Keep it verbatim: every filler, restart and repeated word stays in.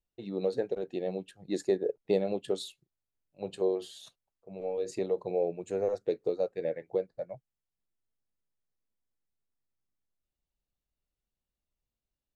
y uno se entretiene mucho. Y es que tiene muchos, muchos, ¿cómo decirlo? Como muchos aspectos a tener en cuenta, ¿no?